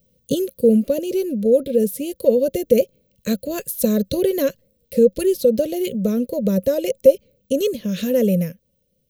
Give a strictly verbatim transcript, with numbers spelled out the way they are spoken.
ᱤᱧ ᱠᱳᱢᱯᱟᱱᱤ ᱨᱮᱱ ᱵᱳᱨᱰ ᱨᱟᱹᱥᱤᱭᱟᱹ ᱠᱚ ᱦᱚᱛᱮᱛᱮ ᱟᱠᱚᱣᱟᱜ ᱥᱟᱨᱛᱷᱚ ᱨᱮᱱᱟᱜ ᱠᱷᱟᱹᱯᱟᱹᱨᱤ ᱥᱚᱫᱚᱨ ᱞᱟᱹᱜᱤᱫ ᱵᱟᱝ ᱠᱚ ᱵᱟᱛᱟᱣ ᱞᱮᱫᱛᱮ ᱤᱧᱤᱧ ᱦᱟᱦᱟᱲᱟ ᱞᱮᱱᱟ ᱾